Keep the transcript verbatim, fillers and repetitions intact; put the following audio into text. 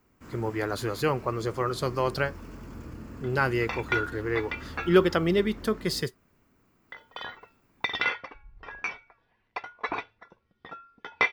que movía la situación. Cuando se fueron esos dos o tres, nadie cogió el relevo. Y lo que también he visto que se...